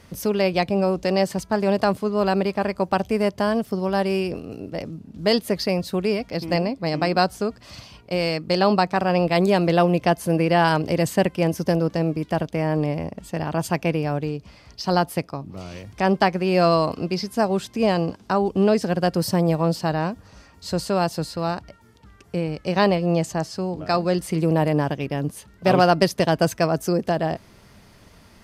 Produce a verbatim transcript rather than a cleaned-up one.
Zule jakingo dutenez, aspaldi honetan futbol Amerikarreko partidetan, futbolari beltzek zein zuriek, ez denek, baina bai batzuk, e, belaun bakarraren gainean belaunikatzen dira ere zerki entzuten duten bitartean e, zera arrazakeria hori salatzeko. Bai. Kantak dio, bizitza guztian hau noiz gertatu zain egon zara, zozoa, zozoa, e, egan egin ezazu bai. Gau beltzilunaren argirantz. Berbada beste gatazka batzuetara